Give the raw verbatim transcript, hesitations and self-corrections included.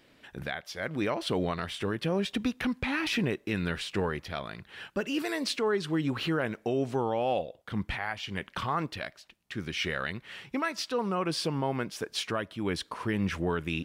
That said, we also want our storytellers to be compassionate in their storytelling. But even in stories where you hear an overall compassionate context to the sharing, you might still notice some moments that strike you as cringeworthy